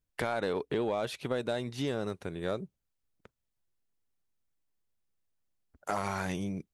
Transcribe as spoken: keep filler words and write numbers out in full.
Cara, eu, eu acho que vai dar Indiana, tá ligado? Ah, em